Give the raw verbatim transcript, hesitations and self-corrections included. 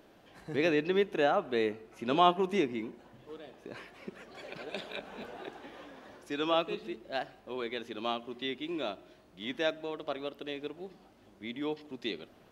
මේක දෙන්න මිත්‍රයා මේ සිනමා කෘතියකින් සිනමා කෘතිය ඔව් ඒ කියන්නේ සිනමා කෘතියකින් ගීතයක් බවට පරිවර්තනය කරපු වීඩියෝ කෘතියකට